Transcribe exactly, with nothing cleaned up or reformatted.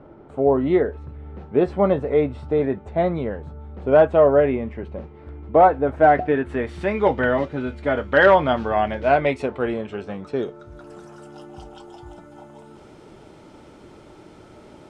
four years. This one is age stated ten years, so that's already interesting. But the fact that it's a single barrel, because it's got a barrel number on it, that makes it pretty interesting too.